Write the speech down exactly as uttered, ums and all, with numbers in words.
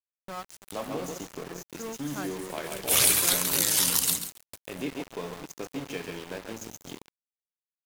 Number sequence is T zero five four six one eight C E, and date of birth is thirteenth January nineteen sixty-eight.